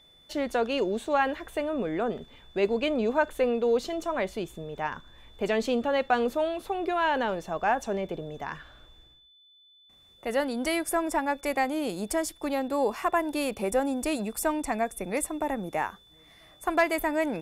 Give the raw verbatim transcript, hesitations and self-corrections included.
실적이 우수한 학생은 물론 외국인 유학생도 신청할 수 있습니다. 대전시 인터넷방송 송교아 아나운서가 전해드립니다. 대전 인재육성장학재단이 이천십구 년도 하반기 대전 인재 육성 장학생을 선발합니다. 선발 대상은